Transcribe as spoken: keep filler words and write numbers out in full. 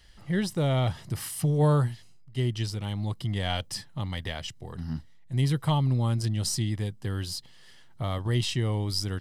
Here's the the four gauges that I'm looking at on my dashboard. Mm-hmm. And these are common ones, and you'll see that there's uh, ratios that are